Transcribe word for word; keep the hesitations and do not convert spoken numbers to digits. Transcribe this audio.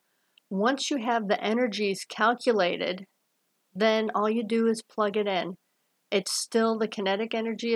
Once you have the energies calculated, then all you do is plug it in. It's still the kinetic energy